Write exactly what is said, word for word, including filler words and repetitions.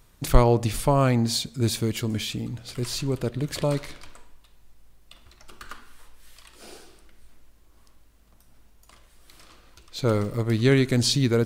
file defines this virtual machine. So let's see what that looks like. So over here you can see that